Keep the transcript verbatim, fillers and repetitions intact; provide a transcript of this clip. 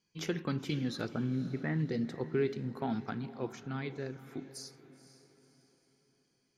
Mitchell continues as an independent operating company of Schneider Foods.